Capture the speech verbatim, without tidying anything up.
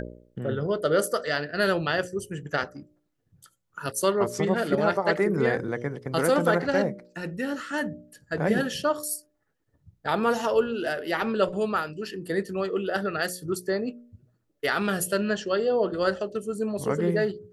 فاللي مم. هو طب يا اسطى، يعني انا لو معايا فلوس مش بتاعتي هتصرف فيها هتصرف لو فيها انا احتجت بعدين، فيها. ل- لكن لكن دلوقتي هتصرف انا بعد كده، هد- محتاج. هديها لحد، هديها ايوه. للشخص. يا عم انا هقول يا عم لو هو ما عندوش امكانيه ان هو يقول لاهله انا عايز فلوس تاني، يا عم هستنى شويه واجي واحط الفلوس دي المصروف اللي واجي. جاي.